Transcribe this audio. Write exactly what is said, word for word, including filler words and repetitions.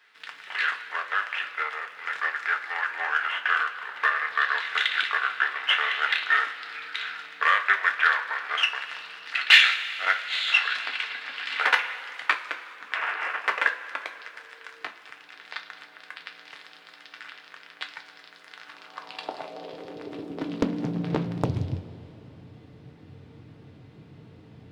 Yeah, well, they'll keep that up, and they're going to get more and more hysterical about it. I don't think they're going to do themselves any good. But I'll do my job on this one. That's sweet. Thank you.